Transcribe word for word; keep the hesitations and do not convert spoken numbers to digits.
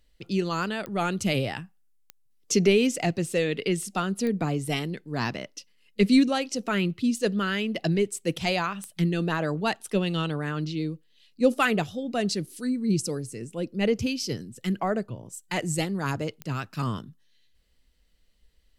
Ilana Rantea. Today's episode is sponsored by Zen Rabbit. If you'd like to find peace of mind amidst the chaos and no matter what's going on around you, you'll find a whole bunch of free resources like meditations and articles at zen rabbit dot com.